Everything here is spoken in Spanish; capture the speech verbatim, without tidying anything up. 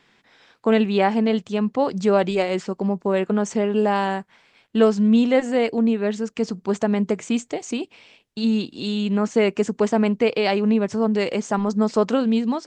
Con el viaje en el tiempo, yo haría eso, como poder conocer la, los miles de universos que supuestamente existe, ¿sí? Y, y no sé, que supuestamente eh, hay universos donde estamos nosotros mismos